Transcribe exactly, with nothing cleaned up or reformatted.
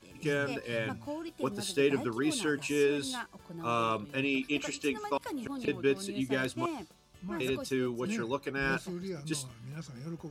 weekend and what the state of the research is, um, any interesting thoughts or tidbits that you guys might related to what you're looking at. Just